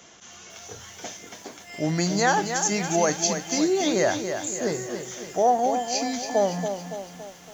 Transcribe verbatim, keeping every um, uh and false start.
У меня всего четыре с поручиком.